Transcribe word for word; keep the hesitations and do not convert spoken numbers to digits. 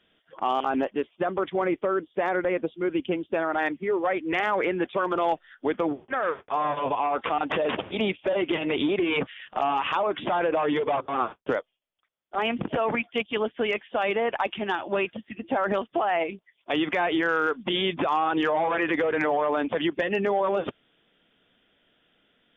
on December twenty-third, Saturday at the Smoothie King Center, and I am here right now in the terminal with the winner of our contest, Edie Fagan. Edie, uh, how excited are you about going on the trip? I am so ridiculously excited. I cannot wait to see the Tar Heels play. Uh, you've got your beads on. You're all ready to go to New Orleans. Have you been to New Orleans?